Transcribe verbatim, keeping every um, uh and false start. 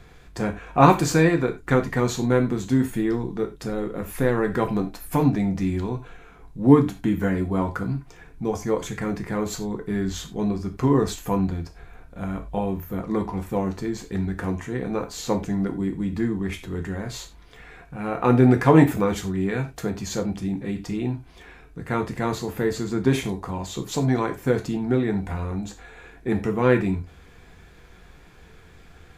Uh, I have to say that County Council members do feel that uh, a fairer government funding deal would be very welcome. North Yorkshire County Council is one of the poorest funded uh, of uh, local authorities in the country, and that's something that we, we do wish to address. Uh, and in the coming financial year, twenty seventeen eighteen, the County Council faces additional costs of something like thirteen million pounds in providing